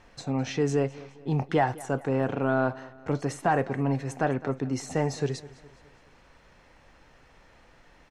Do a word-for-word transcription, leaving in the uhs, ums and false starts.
sono scese in piazza per uh, protestare, per manifestare il proprio dissenso rispetto